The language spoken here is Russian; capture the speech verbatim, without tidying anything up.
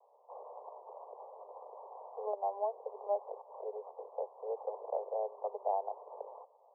Луномосик двадцать четыре часа света управляет Богданом.